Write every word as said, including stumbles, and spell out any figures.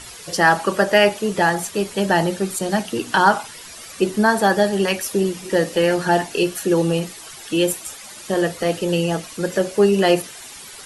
अच्छा, आपको पता है कि डांस के इतने बेनिफिट्स हैं ना कि आप इतना ज़्यादा रिलैक्स फील करते हो हर एक फ्लो में कि ऐसा लगता है कि नहीं अब मतलब कोई लाइफ